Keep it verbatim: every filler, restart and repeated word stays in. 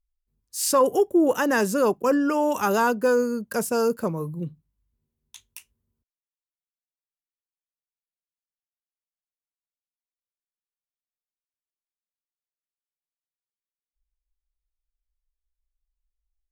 Sau uku ana zira ƙwallo a ragar ƙasar Kamaru.